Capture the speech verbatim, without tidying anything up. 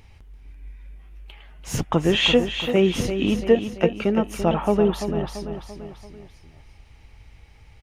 Seqdec Face I D akken ad tserrḥeḍ i usnas.